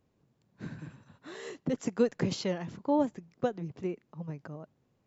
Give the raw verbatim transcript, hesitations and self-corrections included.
that's a good question I forgot what's the what we played oh-my-god